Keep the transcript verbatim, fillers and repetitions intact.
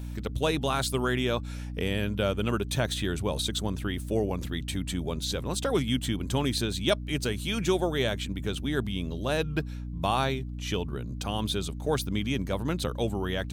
Get to play, blast the radio, and uh, the number to text here as well, six one three, four one three, two two one seven. Let's start with YouTube, and Tony says, yep, it's a huge overreaction because we are being led by children. Tom says, of course, the media and governments are overreacting